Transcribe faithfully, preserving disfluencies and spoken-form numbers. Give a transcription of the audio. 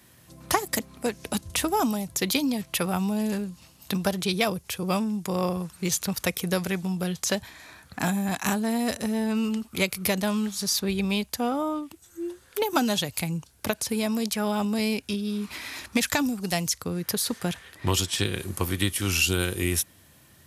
Tak, odczuwamy, codziennie odczuwamy, tym bardziej ja odczuwam, bo jestem w takiej dobrej bąbelce, ale jak gadam ze swoimi, to nie ma narzekań. Pracujemy, działamy i mieszkamy w Gdańsku i to super. Możecie powiedzieć już, że jest